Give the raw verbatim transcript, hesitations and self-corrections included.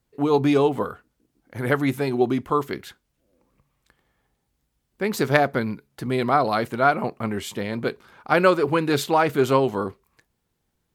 will be over and everything will be perfect. Things have happened to me in my life that I don't understand, but I know that when this life is over,